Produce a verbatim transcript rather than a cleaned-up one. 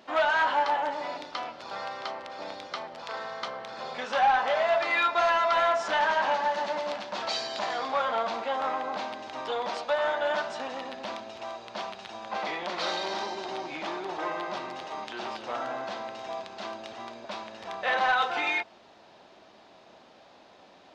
Cause I have you by my side, and when I'm gone, don't spend a tear. You know you were just fine, and I'll keep